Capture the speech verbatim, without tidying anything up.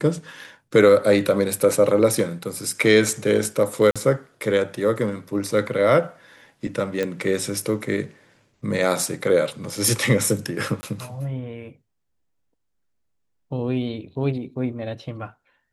pero ahí también está esa relación. Entonces, ¿qué es de esta fuerza creativa que me impulsa a crear? Y también, ¿qué es esto que me hace crear? No sé si tenga sentido. Uy, uy, uy, uy, mera chimba.